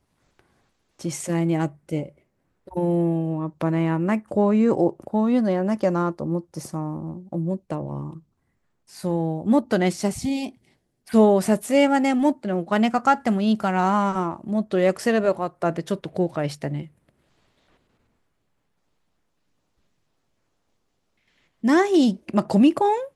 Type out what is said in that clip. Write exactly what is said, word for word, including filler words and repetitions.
実際に会って。おー、やっぱね、やんな、こういう、お、こういうのやんなきゃなと思ってさ、思ったわ。そう、もっとね、写真、そう、撮影はね、もっとね、お金かかってもいいから、もっと予約すればよかったってちょっと後悔したね。ない、まあ、コミコン